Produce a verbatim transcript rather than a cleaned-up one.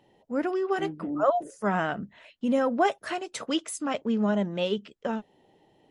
Where do we want to mm-hmm. grow from? You know, what kind of tweaks might we want to make uh,